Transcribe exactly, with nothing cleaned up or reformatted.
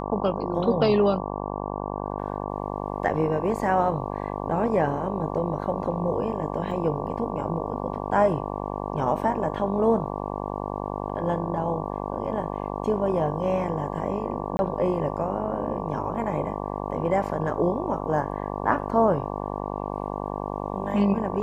không cần phải dùng thuốc tây luôn. Tại vì bà biết sao không, đó giờ mà tôi mà không thông mũi là tôi hay dùng cái thuốc nhỏ mũi của thuốc tây, nhỏ phát là thông luôn. Lần đầu có nghĩa là chưa bao giờ nghe là thấy đông y là có nhỏ cái này đó, tại vì đa phần là uống hoặc là đắp thôi. Hôm nay ừ. mới là biết.